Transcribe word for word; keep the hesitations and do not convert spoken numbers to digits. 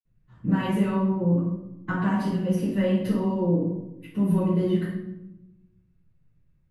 Mas eu, a partir do mês que vem, tô, tipo, vou me dedicar.